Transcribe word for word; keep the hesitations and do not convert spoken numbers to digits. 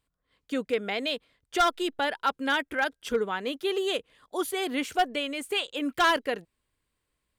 کیونکہ میں نے چوکی پر اپنا ٹرک چھڑوانے کے لیے اسے رشوت دینے سے انکار کر دیا۔